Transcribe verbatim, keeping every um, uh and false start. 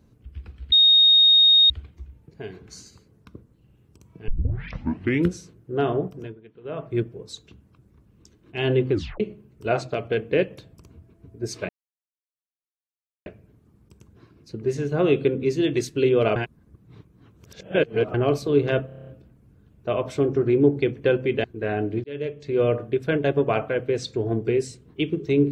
Thanks. And now navigate to the view post, and you can see last update date this time. So this is how you can easily display your app. And also we have the option to remove capital P, then redirect your different type of archive page to home page if you think